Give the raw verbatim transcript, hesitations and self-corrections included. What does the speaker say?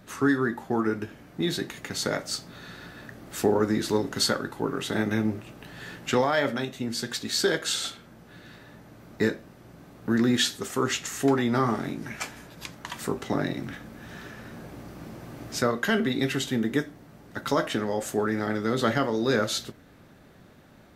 pre-recorded music cassettes for these little cassette recorders. And in July of nineteen sixty-six, it released the first forty-nine for playing. So it'd kind of be interesting to get a collection of all forty-nine of those. I have a list.